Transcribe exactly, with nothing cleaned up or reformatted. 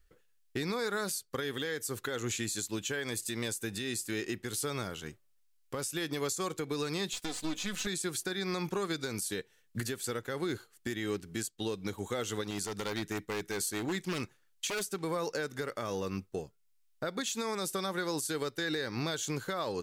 Иной раз проявляется в кажущейся случайности места действия и персонажей. Последнего сорта было нечто, случившееся в старинном Провиденсе, где в сороковых, в период бесплодных ухаживаний за даровитой поэтессой Уитмен, часто бывал Эдгар Аллан По. Обычно он останавливался в отеле «Мэшенхаус»,